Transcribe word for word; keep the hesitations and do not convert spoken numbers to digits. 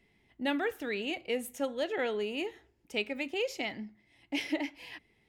Number three is to literally take a vacation.